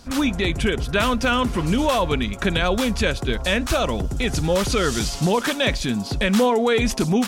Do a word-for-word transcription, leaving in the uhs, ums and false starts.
Weekday trips downtown from New Albany, Canal Winchester, and Tuttle. It's more service, more connections, and more ways to move